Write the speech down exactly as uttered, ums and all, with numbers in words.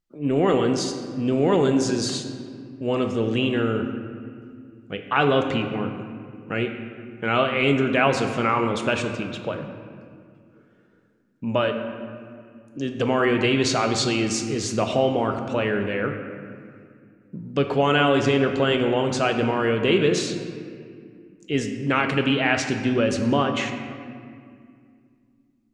New Orleans, New Orleans is one of the leaner, like, I love Pete Werner, right? And I, Andrew Dowd's a phenomenal special teams player. But Demario Davis obviously is, is the hallmark player there. But Quan Alexander playing alongside Demario Davis is not going to be asked to do as much